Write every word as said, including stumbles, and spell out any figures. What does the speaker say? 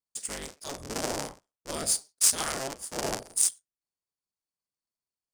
history of war was Sorrow Falls.